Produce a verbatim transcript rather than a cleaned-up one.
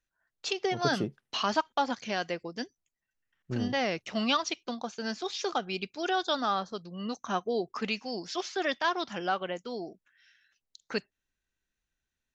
어, 튀김은 그치. 바삭바삭해야 되거든? 음, 근데 경양식 돈까스는 소스가 미리 뿌려져 나와서 눅눅하고, 그리고 소스를 따로 달라 그래도 그